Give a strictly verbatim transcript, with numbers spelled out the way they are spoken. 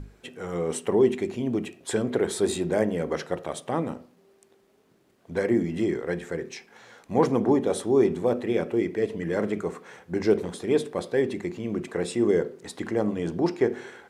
строить какие-нибудь центры созидания Башкортостана, дарю идею, Ради Фаридович, можно будет освоить два-три, а то и пять миллиардиков бюджетных средств, поставить и какие-нибудь красивые стеклянные избушки